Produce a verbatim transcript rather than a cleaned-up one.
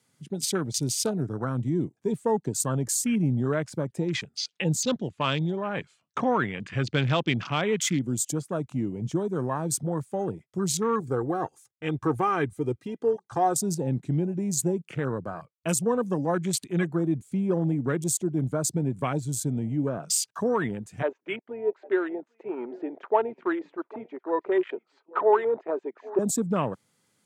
Management services centered around you. They focus on exceeding your expectations and simplifying your life. Corient has been helping high achievers just like you enjoy their lives more fully, preserve their wealth, and provide for the people, causes, and communities they care about. As one of the largest integrated fee-only registered investment advisors in the U S, Corient has deeply experienced teams in twenty-three strategic locations. Corient has extensive knowledge